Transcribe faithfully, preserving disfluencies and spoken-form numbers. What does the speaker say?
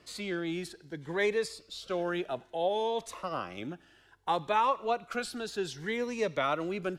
series, The Greatest Story of All Time, about what Christmas is really about. And we've been